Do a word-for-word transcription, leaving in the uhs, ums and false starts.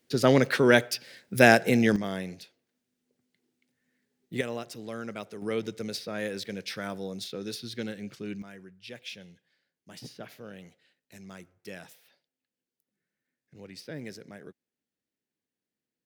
says, I want to correct that in your mind. You got a lot to learn about the road that the Messiah is going to travel, and so this is going to include my rejection, my suffering, and my death. And what he's saying is it might require